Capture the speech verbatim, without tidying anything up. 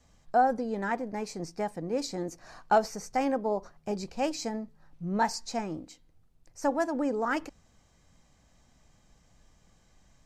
of the United Nations definitions of sustainable education must change. So whether we like